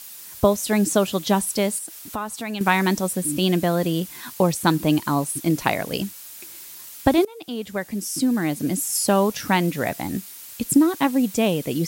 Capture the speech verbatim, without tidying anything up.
bolstering social justice, fostering environmental sustainability, or something else entirely. But in an age where consumerism is so trend-driven, it's not every day that you